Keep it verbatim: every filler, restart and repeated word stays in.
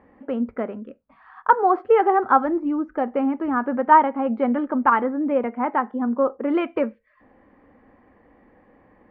Paint करेंगे। अब mostly अगर हम अवन्स यूज़ करते हैं तो यहाँ पे बता रखा है, एक जनरल कंपैरिजन दे रखा है ताकि हमको रिलेटिव